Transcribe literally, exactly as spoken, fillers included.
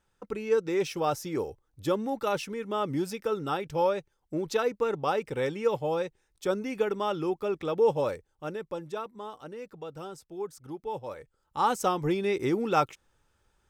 પ્રિય દેશવાસીઓ, જમ્મુ કાશ્મીરમાં મ્યુઝિકલ નાઇટ હોય, ઊંચાઈ પર બાઇક રેલીઓ હોય, ચંદીગઢમાં લોકલ ક્લબો હોય અને પંજાબમાં અનેક બધાં સ્પોર્ટ્સ ગ્રુપો હોય, આ સાંભળીને એવું લાગશે